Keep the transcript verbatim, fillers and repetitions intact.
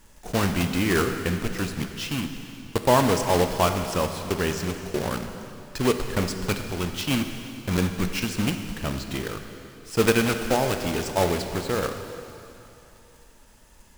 corn be dear and butcher's meat cheap, the farmer must all apply themselves to the raising of corn, till it becomes plentiful and cheap, and then butcher's meat becomes dear, so that inequality is always preserved.